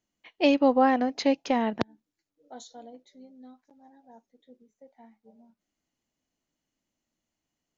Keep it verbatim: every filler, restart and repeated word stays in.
ای بابا الان چک کردم آشغالای توی ناف منم رفته تو لیست تحریما.